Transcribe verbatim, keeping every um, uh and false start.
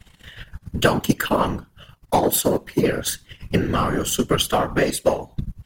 Donkey Kong also appears in Mario Superstar Baseball.